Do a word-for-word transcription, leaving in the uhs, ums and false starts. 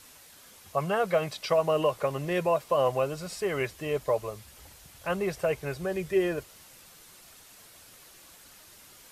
I'm now going to try my luck on a nearby farm where there's a serious deer problem. Andy has taken as many deer